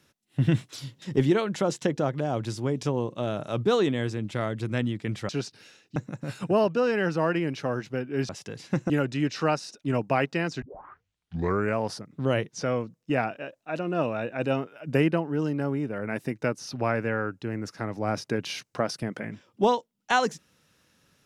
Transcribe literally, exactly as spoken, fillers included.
If you don't trust TikTok now, just wait till uh, a billionaire's in charge, and then you can trust. Just, well, a billionaire's already in charge, but is, trust it. You know, do you trust, you know, ByteDance or Larry Ellison? Right. So yeah, I, I don't know. I, I don't. They don't really know either, and I think that's why they're doing this kind of last-ditch press campaign. Well, Alex,